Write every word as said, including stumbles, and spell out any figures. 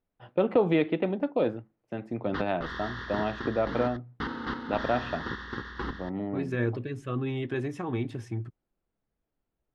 Pelo que eu vi aqui, tem muita coisa. cento e cinquenta reais, tá? Então acho que dá pra, dá pra achar. Pois Vamos. é, eu tô pensando em ir presencialmente, assim,